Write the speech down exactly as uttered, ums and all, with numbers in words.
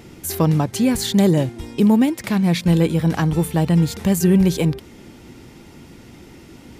Von Matthias Schnelle. Im Moment kann Herr Schnelle Ihren Anruf leider nicht persönlich entgegennehmen.